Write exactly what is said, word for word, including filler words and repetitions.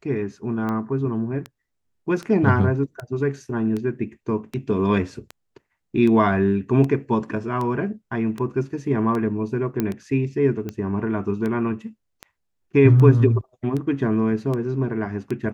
que es una, pues una mujer, pues que narra Ujú. esos casos extraños de TikTok y todo eso. Igual, como que podcast ahora, hay un podcast que se llama Hablemos de lo que no existe y otro que se llama Relatos de la Noche, que pues yo Mm, cuando estamos escuchando eso a veces me relaja escuchar